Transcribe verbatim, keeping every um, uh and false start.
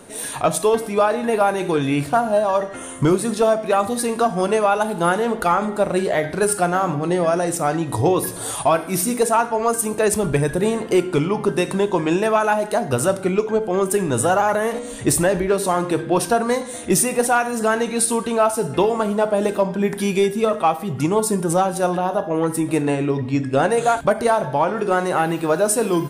आशुतोष तिवारी ने गाने को लिखा है और म्यूजिक जो है प्रियांशु सिंह का होने वाला है। गाने में काम कर रही एक्ट्रेस का नाम होने वाला ईशानी घोष और इसी के साथ पवन सिंह का इसमें बेहतरीन एक लुक देखने को मिलने वाला है। क्या गजब के लुक में पवन सिंह नजर आ रहे हैं इस नए वीडियो सॉन्ग के पोस्टर में। इसी के साथ इस गाने की शूटिंग आज से दो महीना पहले कंप्लीट की गई थी और काफी दिनों से इंतजार चल रहा था पवन सिंह के नए लोकगीत गाने का, बट यार बॉलीवुड गाने आने की वजह से लोग